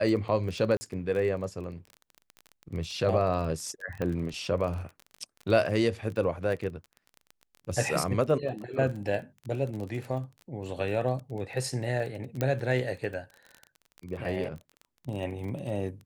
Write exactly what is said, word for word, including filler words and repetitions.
اي محافظه، مش شبه اسكندريه مثلا، مش اه شبه الساحل، مش شبه، لا هي في حته لوحدها كده. بس هتحس ان عامه هي بلد بلد نظيفة وصغيرة، وتحس ان هي يعني بلد رايقة كده. دي يعني حقيقه. يعني